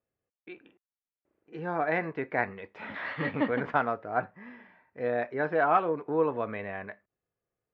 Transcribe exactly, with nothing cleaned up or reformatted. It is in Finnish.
I joo, en tykännyt, niin kuin sanotaan. Ö, jo se alun ulvominen